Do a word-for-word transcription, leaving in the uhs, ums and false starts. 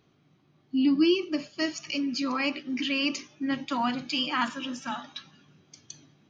Louis the Fifth enjoyed great notoriety as a result.